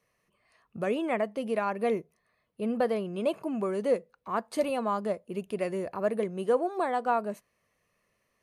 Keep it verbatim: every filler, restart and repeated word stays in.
வழி நடத்துகிறார்கள் என்பதை நினைக்கும் பொழுது ஆச்சரியமாக இருக்கிறது. அவர்கள் மிகவும் அழகாக